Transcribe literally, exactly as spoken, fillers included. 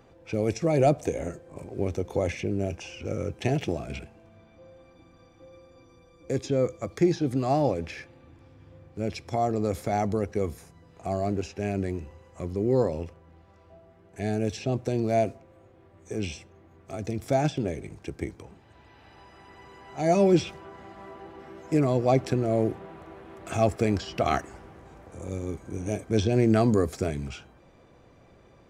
So it's right up there with a question that's uh, tantalizing. It's a, a piece of knowledge that's part of the fabric of our understanding of the world. And it's something that is, I think, fascinating to people. I always, you know, like to know how things start. Uh, there's any number of things.